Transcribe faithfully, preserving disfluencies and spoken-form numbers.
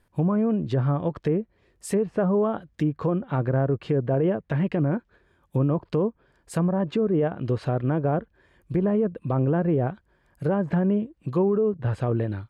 ᱦᱩᱢᱟᱭᱩᱱ ᱡᱟᱦᱟᱸ ᱚᱠᱛᱮ ᱥᱮᱨ ᱥᱟᱦᱚᱣᱟᱜ ᱛᱤ ᱠᱷᱚᱱ ᱟᱜᱨᱟ ᱨᱩᱠᱷᱤᱭᱟᱹ ᱫᱟᱲᱮᱭᱟᱜ ᱛᱟᱦᱮᱸ ᱠᱟᱱᱟ, ᱩᱱ ᱚᱠᱛᱚ ᱥᱟᱢᱨᱟᱡᱽᱡᱚ ᱨᱮᱭᱟᱜ ᱫᱚᱥᱟᱨ ᱱᱟᱜᱟᱨ ᱵᱤᱞᱟᱭᱮᱛ ᱵᱟᱝᱞᱟ ᱨᱮᱭᱟᱜ ᱨᱟᱡᱽᱫᱷᱟᱱᱤ ᱜᱳᱣᱲᱳ ᱫᱷᱟᱥᱟᱣ ᱞᱮᱱᱟ ᱾